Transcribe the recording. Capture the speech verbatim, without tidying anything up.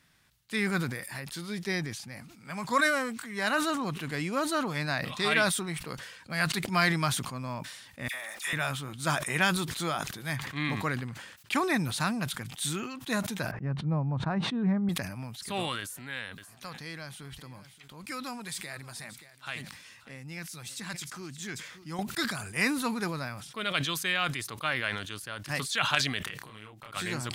ということで、はい、続いてですね、まあ、これはやらざるをというか言わざるを得ないテイラー・スウィフトがやってまいりますこの、えー、テイラー・スウィフトザ・エラーズツアーってね、うん、もうこれでも去年のさんがつからずっとやってたやつのもう最終編みたいなもんですけど、そうですね。テイラー・スウィフトも東京ドームでしかやりません。はい、えー、にがつのしち、はち、く、じゅうよっかかん連続でございます。これなんか女性アーティスト、海外の女性アーティストとしては初めてこのよっかかん連続